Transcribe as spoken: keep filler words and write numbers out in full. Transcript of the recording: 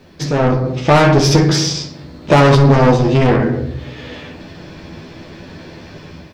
Uh, five to six thousand dollars a year.